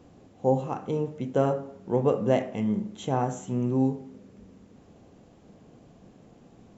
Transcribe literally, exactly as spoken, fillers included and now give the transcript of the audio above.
Ho Hak Ean Peter Robert Black and Chia Shi Lu